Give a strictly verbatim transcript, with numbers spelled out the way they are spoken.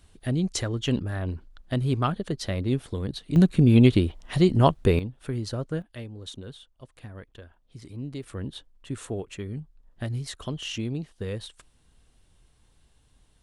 an intelligent man, and he might have attained influence in the community had it not been for his utter aimlessness of character, his indifference to fortune, and his consuming thirst